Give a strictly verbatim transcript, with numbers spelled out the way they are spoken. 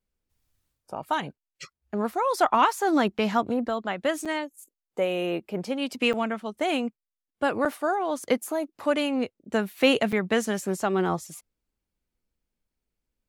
It's all fine. And referrals are awesome. Like, they help me build my business. They continue to be a wonderful thing. But referrals, it's like putting the fate of your business in someone else's.